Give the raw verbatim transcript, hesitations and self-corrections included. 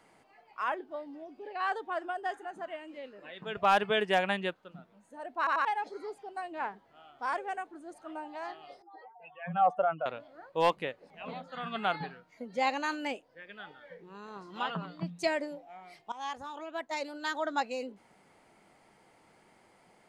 వాళ్ళు ముగ్గురు కాదు పది మంది వచ్చినా సరే ఏం చేయలేదు. అయిపోయి పారిపోయాడు జగన్ అని చెప్తున్నారు. సరే పారిపోయినప్పుడు చూసుకుందాంగా, పారిపోయినప్పుడు చూసుకుందాంగా. జగన్ వస్తారు అంటారు. ఓకే, ఎవరు వస్తారు అనుకున్నారు మీరు? జగన్ అన్నయ్య. జగన్ అన్న ఇచ్చాడు. పదహారు సంవత్సరాలు బట్టి ఆయన ఉన్నా కూడా మాకేం